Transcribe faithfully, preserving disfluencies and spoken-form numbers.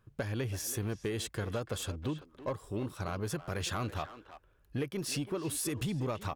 پہلے حصے میں پیش کردہ تشدد اور خون خرابے سے پریشان تھا، لیکن سیکول اس سے بھی برا تھا۔